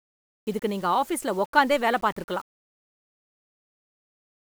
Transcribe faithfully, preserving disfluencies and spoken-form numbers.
இதுக்கு நீங்க ஆபீஸ்ல உக்காந்தே வேலை பார்த்திருக்கலாம்.